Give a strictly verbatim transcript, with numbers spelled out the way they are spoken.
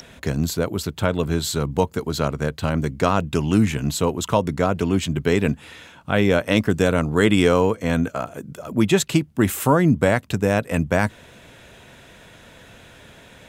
That was the title of his uh, book that was out at that time, The God Delusion. So it was called The God Delusion Debate, and I uh, anchored that on radio, and uh, we just keep referring back to that and back.